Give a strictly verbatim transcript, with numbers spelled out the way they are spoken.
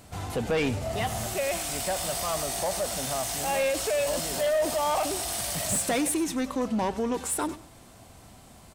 to be. Yep, true. You're cutting the farmer's profits in half. Oh yeah, true. They're all gone. Stacey's record mob will look some